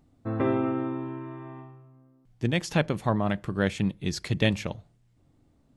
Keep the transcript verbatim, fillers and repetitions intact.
The next type of harmonic progression is cadential.